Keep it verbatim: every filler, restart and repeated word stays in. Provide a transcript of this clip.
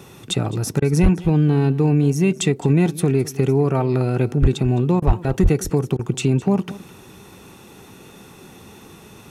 comercială. Spre exemplu, în două mii zece, comerțul exterior al Republicii Moldova, atât exportul cât și importul,